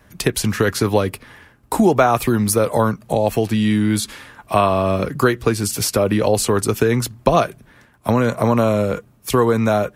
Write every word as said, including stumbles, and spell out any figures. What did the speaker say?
tips and tricks of like cool bathrooms that aren't awful to use, uh, great places to study, all sorts of things. But I want to I want to throw in that